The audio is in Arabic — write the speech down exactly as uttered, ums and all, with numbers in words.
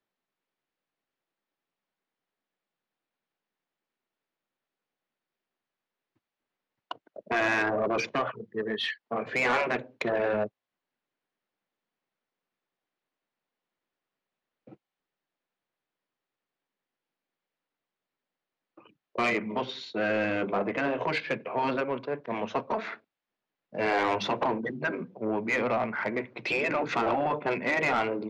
آه بشرح لك يا باشا. آه، في عندك آه طيب بص، آه بعد كده هيخش، هو زي ما قلت لك كان مثقف، آه مثقف جدا وبيقرا عن حاجات كتير، فهو كان قاري عن